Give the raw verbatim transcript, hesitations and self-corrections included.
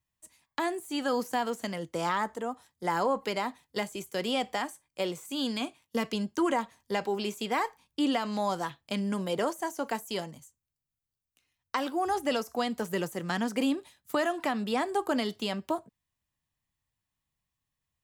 han sido usados en el teatro, la ópera, las historietas, el cine, la pintura, la publicidad y la moda en numerosas ocasiones. Algunos de los cuentos de los hermanos Grimm fueron cambiando con el tiempo